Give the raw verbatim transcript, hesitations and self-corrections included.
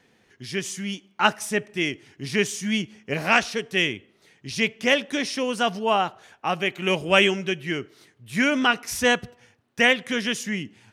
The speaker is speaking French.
Je suis accepté, je suis racheté. J'ai quelque chose à voir avec le royaume de Dieu. Dieu m'accepte tel que je suis.